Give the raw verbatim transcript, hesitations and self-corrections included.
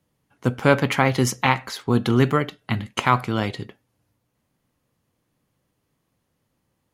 The perpetrator's acts were deliberate and calculated.